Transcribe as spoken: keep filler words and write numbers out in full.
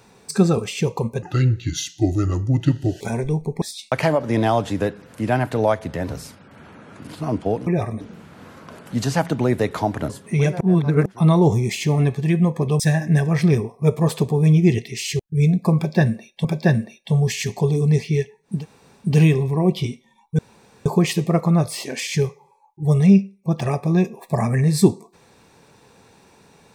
Сказав, що компетентність повинна бути попереду у попусті. I came up with the analogy that you don't have to like your dentist. It's not important. You just have to believe they're competent. Я проводив аналогію, що не потрібно подобати. Це неважливо. Ви просто повинні вірити, що він компетентний, компетентний, тому що коли у них є дріл в роті, ви хочете переконатися, що вони потрапили в правильний зуб.